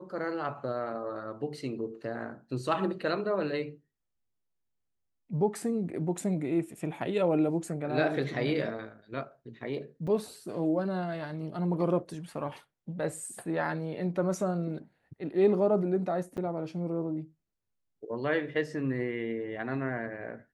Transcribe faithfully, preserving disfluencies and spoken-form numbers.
بفكر ألعب آه، بوكسينج وبتاع، تنصحني بالكلام ده ولا إيه؟ بوكسنج بوكسنج ايه، في في الحقيقة ولا بوكسنج العاب لا، في الحقيقة. الكترونية؟ لا، في الحقيقة. بص، هو انا يعني انا ما جربتش بصراحة، بس يعني انت مثلا ال- ايه الغرض اللي انت عايز تلعب علشان الرياضة دي؟ والله بحس إن، يعني أنا